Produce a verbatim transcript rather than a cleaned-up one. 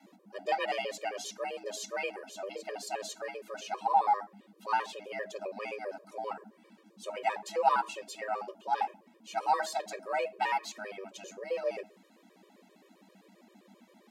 the Demone is going to screen the screener. So he's going to set a screen for Shahar, flashing here to the wing or the corner. So we got two options here on the play. Shahar sets a great back screen, which is really